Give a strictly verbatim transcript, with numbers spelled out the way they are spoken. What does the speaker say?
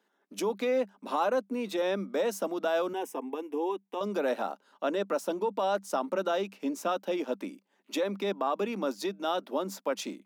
જો કે ભારતની જેમ બે સમુદાયોના સંબંધો તંગ રહ્યા અને પ્રસંગોપાત સાંપ્રદાયિક હિંસા થઈ હતી, જેમ કે બાબરી મસ્જિદના ધ્વંસ પછી.